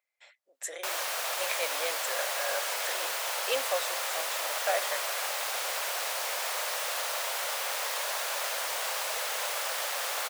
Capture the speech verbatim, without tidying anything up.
drie ingrediënten, uh, drie invalshoeken van gezonde spijsvertering.